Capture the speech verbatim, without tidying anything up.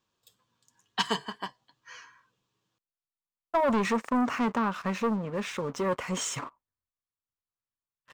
到底是风太大，还是你的手劲儿太小？